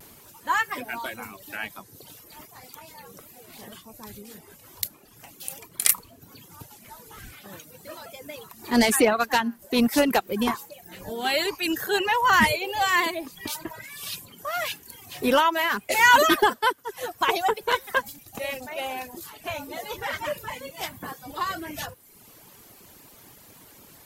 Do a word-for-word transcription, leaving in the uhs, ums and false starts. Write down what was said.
ได้ค่ะเดี๋ยวใส่ดาวได้ครับอันไหนเสียวกว่ากันปีนขึ้นกับไอเนี้ยโอ้ยปีนขึ้นไม่ไหวเหนื่อยอีกรอบไหมอ่ะไม่เอาไปวันนี้เก่งเก่งเก่งเนี่ยนี่ไปที่แข่งขันแต่ว่ามันแบบ